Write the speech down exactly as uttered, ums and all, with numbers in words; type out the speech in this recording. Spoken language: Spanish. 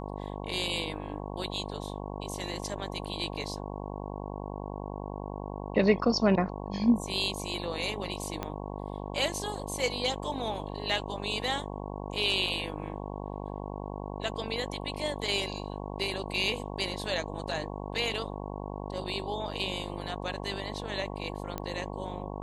eh, bollitos y se le echa mantequilla y queso. Qué rico suena. Sí, sí, lo es, buenísimo. Eso sería como la comida, eh, la comida típica del, de lo que es Venezuela como tal. Pero yo vivo en una parte de Venezuela que es frontera con